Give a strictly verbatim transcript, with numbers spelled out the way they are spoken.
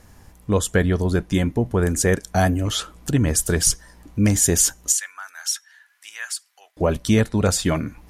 Los periodos de tiempo pueden ser años, trimestres, meses, semanas, días o cualquier duración.